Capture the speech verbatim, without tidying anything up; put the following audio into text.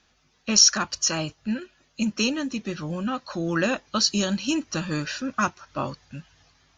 Es gab Zeiten, in denen die Bewohner Kohle aus ihren Hinterhöfen abbauten.